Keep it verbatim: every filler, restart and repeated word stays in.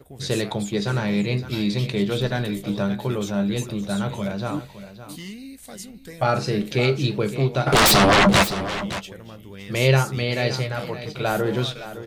se le confiesan a Eren y dicen que ellos eran el titán colosal y el titán acorazado. Parce, qué hijo de puta. Mera, mera escena, porque claro, ellos